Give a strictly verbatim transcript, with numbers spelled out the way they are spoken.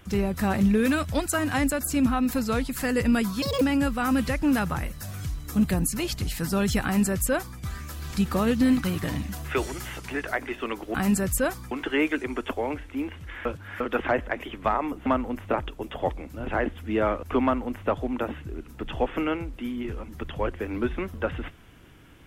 D R K in Löhne und sein Einsatzteam haben für solche Fälle immer jede Menge warme Decken dabei. Und ganz wichtig für solche Einsätze, die goldenen Regeln. Für uns gilt eigentlich so eine Grund- Einsätze? Grundregel im Betreuungsdienst. Das heißt eigentlich warm, man uns satt und trocken. Das heißt, wir kümmern uns darum, dass Betroffenen, die betreut werden müssen, dass es